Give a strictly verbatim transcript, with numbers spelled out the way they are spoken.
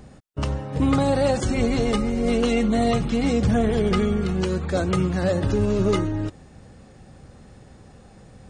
मेरे सीने की धड़कन है तू।